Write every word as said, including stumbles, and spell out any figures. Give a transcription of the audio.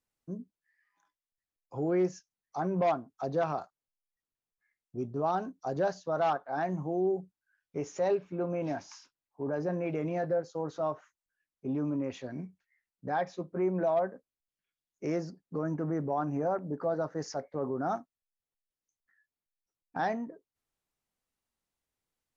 Hmm? Who is unborn, Ajaha. Vidwan, Ajaswarat, and who is self-luminous, who doesn't need any other source of illumination. That Supreme Lord is going to be born here because of his Sattva Guna. And